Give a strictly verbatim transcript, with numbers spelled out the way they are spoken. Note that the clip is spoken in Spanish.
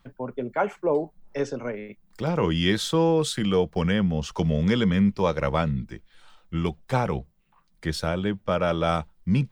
porque el cash flow es el rey. Claro, y eso si lo ponemos como un elemento agravante, lo caro que sale para la